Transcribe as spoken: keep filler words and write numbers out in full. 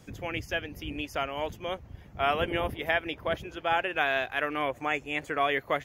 the twenty seventeen Nissan Altima. Uh, let me know if you have any questions about it. Uh, I don't know if Mike answered all your questions.